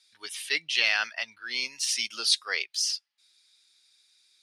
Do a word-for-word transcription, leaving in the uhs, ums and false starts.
with fig jam and green seedless grapes.